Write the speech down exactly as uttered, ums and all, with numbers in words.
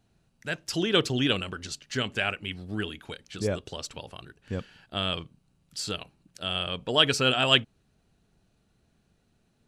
that Toledo Toledo number just jumped out at me really quick, just yep. the plus twelve hundred. Yep. Uh, so, uh, but like I said, I like